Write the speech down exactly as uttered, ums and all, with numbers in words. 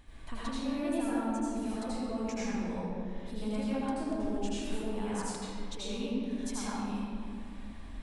Touching his arms, he felt it go and tremble. He then came up to the porch before he asked, "Jane, tell me."